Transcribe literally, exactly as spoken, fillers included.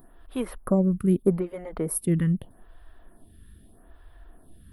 He's probably a divinity student.